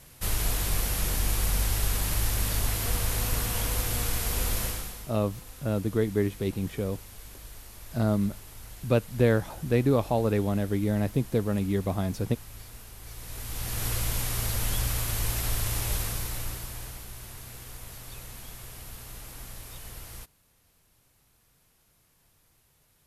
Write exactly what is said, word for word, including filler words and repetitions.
of uh, the Great British Baking Show. Um, but they're they do a holiday one every year, and I think they're running a year behind. So I think